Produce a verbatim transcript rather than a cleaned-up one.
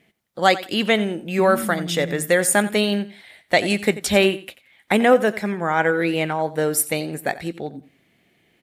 like even your friendship? Is there something that you could take? I know the camaraderie and all those things that people